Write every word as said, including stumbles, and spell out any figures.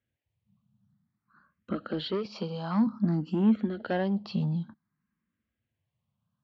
покажи сериал нагиев на карантине